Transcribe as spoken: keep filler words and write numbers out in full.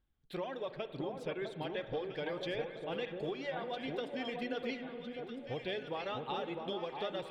ત્રણ વખત room service માટે ફોન કર્યો છે અને કોઈએ આવવાની તસદી લીધી નથી. હોટેલ દ્વારા આ રીતનું વર્તન